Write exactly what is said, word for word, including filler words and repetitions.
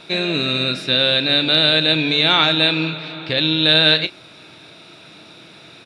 الإنسان ما لم يعلم كلا